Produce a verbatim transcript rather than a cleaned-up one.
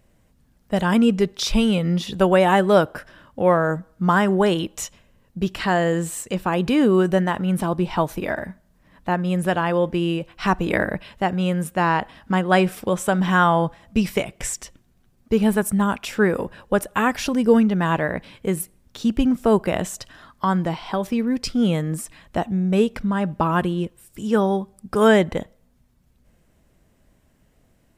that I need to change the way I look or my weight, because if I do, then that means I'll be healthier. That means that I will be happier. That means that my life will somehow be fixed, because that's not true. What's actually going to matter is keeping focused on the healthy routines that make my body feel good.